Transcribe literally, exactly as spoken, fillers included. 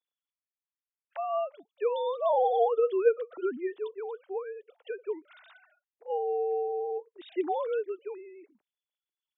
나도 약간 그런 예정형을 좋아해. 좀, 좀, 어, 심오해서 좀